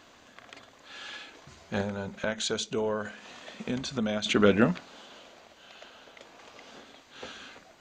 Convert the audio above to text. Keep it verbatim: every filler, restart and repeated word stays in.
and an access door into the master bedroom.